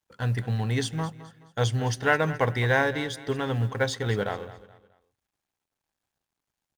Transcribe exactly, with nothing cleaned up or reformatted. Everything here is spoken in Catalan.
anticomunisme es mostraren partidaris d'una democràcia liberal.